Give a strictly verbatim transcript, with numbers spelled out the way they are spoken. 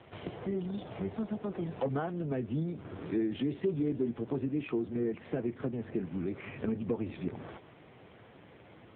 Oman m'a dit, euh, j'ai essayé de lui proposer des choses, mais elle savait très bien ce qu'elle voulait. Elle m'a dit, Boris, viens.